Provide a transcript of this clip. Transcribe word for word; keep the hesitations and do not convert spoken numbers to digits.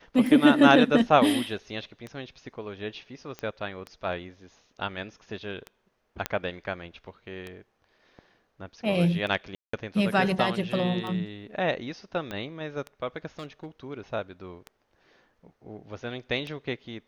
Porque na, na área da saúde, assim, acho que principalmente psicologia, é difícil você atuar em outros países, a menos que seja academicamente, porque na É, psicologia, na clínica, tem toda a questão rivalidade diploma. de. É, isso também, mas a própria questão de cultura, sabe? Do, o- você não entende o que que